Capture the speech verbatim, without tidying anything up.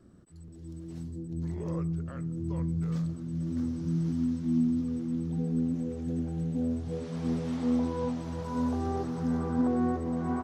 Blood and thunder.